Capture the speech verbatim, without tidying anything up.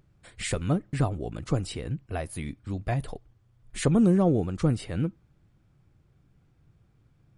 什么让我们赚钱？来自于 Ru Battle。什么能让我们赚钱呢？